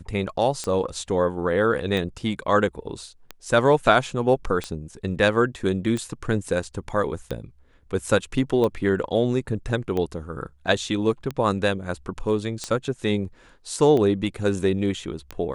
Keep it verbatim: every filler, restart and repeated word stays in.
contained also a store of rare and antique articles. Several fashionable persons endeavored to induce the princess to part with them, but such people appeared only contemptible to her, as she looked upon them as proposing such a thing solely because they knew she was poor.